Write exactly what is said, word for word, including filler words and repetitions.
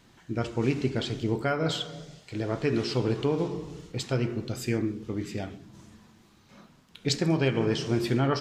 das políticas equivocadas que leva tendo, sobre todo, esta Diputación provincial. Este modelo de subvencionar os